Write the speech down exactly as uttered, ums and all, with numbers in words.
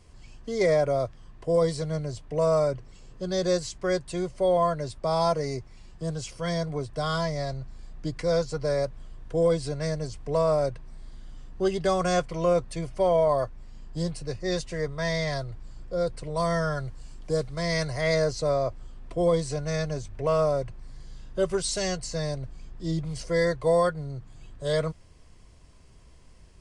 He had a poison in his blood, and it had spread too far in his body, and his friend was dying because of that poison in his blood. Well, you don't have to look too far into the history of man uh, to learn that man has a poison in his blood. Ever since in Eden's fair garden, Adam